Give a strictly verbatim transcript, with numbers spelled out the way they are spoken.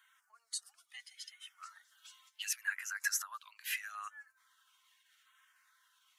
Und nun bitte ich dich mal. Jasmin hat gesagt, es dauert ungefähr